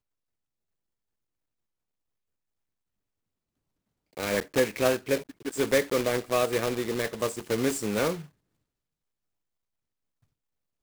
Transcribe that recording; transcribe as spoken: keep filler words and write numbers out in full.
Ah, der Klett- Klett- Plätzchen ist so weg und dann quasi haben die gemerkt, was sie vermissen, ne?